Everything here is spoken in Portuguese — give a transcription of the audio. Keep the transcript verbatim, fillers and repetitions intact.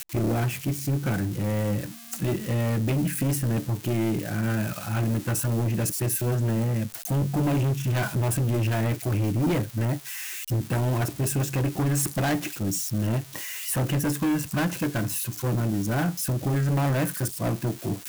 Eu acho que sim, cara. É, é, é bem difícil, né? Porque a, a alimentação hoje das pessoas, né? Como, como a gente já, nosso dia já é correria, né? Então as pessoas querem coisas práticas, né? Só que essas coisas práticas, cara, se tu for analisar, são coisas maléficas para o teu corpo,